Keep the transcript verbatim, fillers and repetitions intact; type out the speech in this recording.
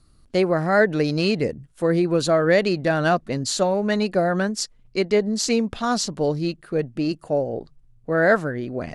They were hardly needed, for he was already done up in so many garments, it didn't seem possible he could be cold, wherever he went.